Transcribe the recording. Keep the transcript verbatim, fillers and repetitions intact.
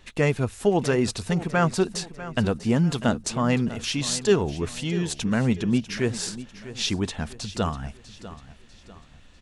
gave her four days to think about it, and at the end of that time, if she still refused to marry Demetrius, she would have to die.